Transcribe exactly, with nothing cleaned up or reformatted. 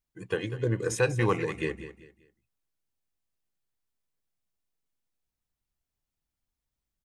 التغيير ده بيبقى سلبي ولا ايجابي؟